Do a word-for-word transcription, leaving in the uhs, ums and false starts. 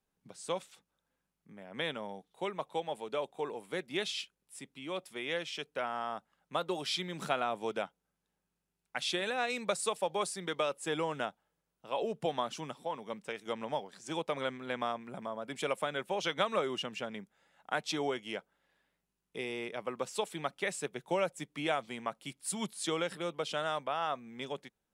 בסוף, מאמן או כל מקום עבודה או כל עובד, יש ציפיות ויש את ה... מה דורשים ממך לעבודה. השאלה האם בסוף הבוסים בברצלונה ראו פה משהו, נכון, הוא גם צריך גם לומר, הוא החזיר אותם למעמדים של הפיינל פור, שגם לא היו שם שנים, עד שהוא הגיע. אבל בסוף עם הכסף וכל הציפייה ועם הקיצוץ שהולך להיות בשנה הבאה, מי רותי...